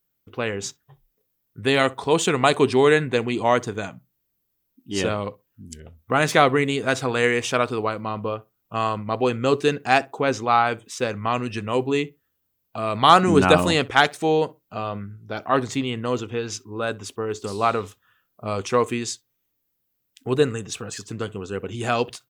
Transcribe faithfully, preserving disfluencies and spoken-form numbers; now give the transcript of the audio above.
players. They are closer to Michael Jordan than we are to them. Yeah. So, yeah. Brian Scalabrine, that's hilarious. Shout out to the White Mamba. Um, my boy Milton at Quez Live said Manu Ginobili. Uh, Manu was no. definitely impactful. Um, that Argentinian nose of his led the Spurs to a lot of uh, trophies. Well, didn't lead the Spurs because Tim Duncan was there, but he helped.